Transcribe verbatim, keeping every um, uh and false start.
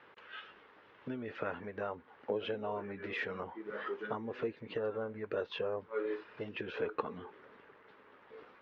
نمیفهمیدم اوج ناامیدیشونو، اما فکر میکردم یه بچه هم اینجور فکر کنه.